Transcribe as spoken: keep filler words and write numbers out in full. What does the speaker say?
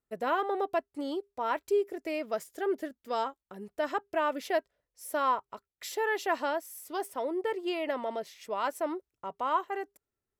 यदा मम पत्नी पार्टी कृते वस्त्रं धृत्वा अन्तः प्राविशत्, सा अक्षरशः स्वसौन्दर्येण मम श्वासम् अपाहरत्।